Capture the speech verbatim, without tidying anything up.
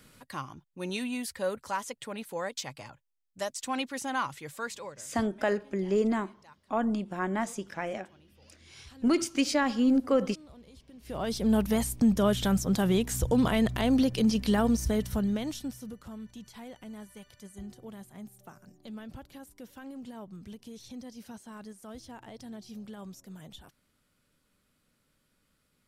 when you use code classic twenty-four at checkout. That's twenty percent off your first order. संकल्प लेना और निभाना सिखाया. मुझ दिशाहीन को Ich bin für euch im Nordwesten Deutschlands unterwegs, um einen Einblick in die Glaubenswelt von Menschen zu bekommen, die Teil einer Sekte sind oder es einst waren. In meinem Podcast Gefangen im Glauben blicke ich hinter die Fassade solcher alternativen Glaubensgemeinschaften.